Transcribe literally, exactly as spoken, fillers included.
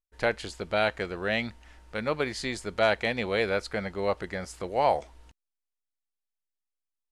touches the back of the ring, but nobody sees the back anyway. That's going to go up against the wall.